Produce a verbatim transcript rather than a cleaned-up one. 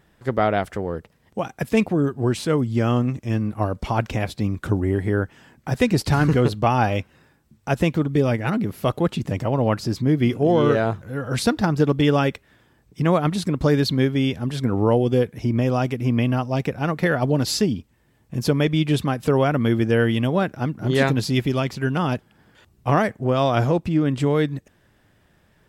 about afterward? Well, I think we're we're so young in our podcasting career here. I think as time goes by, I think it would be like, I don't give a fuck what you think. I want to watch this movie. Or, yeah. or sometimes it'll be like, you know what? I'm just going to play this movie. I'm just going to roll with it. He may like it. He may not like it. I don't care. I want to see. And so maybe you just might throw out a movie there. You know what? I'm, I'm yeah. just going to see if he likes it or not. All right. Well, I hope you enjoyed